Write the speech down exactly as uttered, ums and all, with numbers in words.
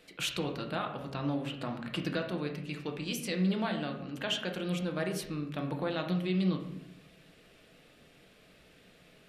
что-то, да, вот оно уже там, какие-то готовые такие хлопья. Есть минимально каши, которые нужно варить там буквально одну-две минуты.